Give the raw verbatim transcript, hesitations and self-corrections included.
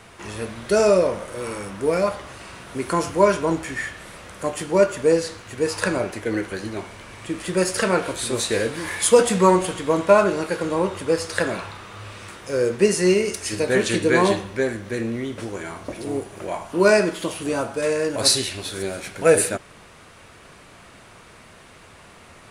J'adore euh, boire, mais quand je bois, je bande plus. Quand tu bois, tu baises, tu baises très mal. T'es comme le président. Tu, tu baises très mal quand tu bois. Sauf si elle a bu. Soit tu bandes, soit tu bandes pas, mais dans un cas comme dans l'autre, tu baises très mal. Euh, baiser, c'est un truc qui demande... J'ai de belles, belles nuits bourrées. Hein, oh. Wow. Ouais, mais tu t'en souviens à peine. Ah si, je m'en souviens. Je peux Bref.